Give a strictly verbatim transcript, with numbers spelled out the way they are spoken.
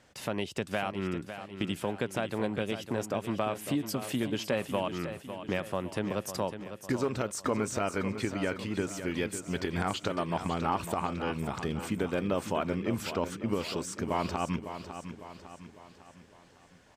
vernichtet werden. Wie die Funke-Zeitungen berichten, ist offenbar viel zu viel bestellt worden. Mehr von Tim Britztrup. Gesundheitskommissarin Kyriakides will jetzt mit den Herstellern nochmal nachverhandeln, nachdem viele Länder vor einem Impfstoffüberschuss gewarnt haben.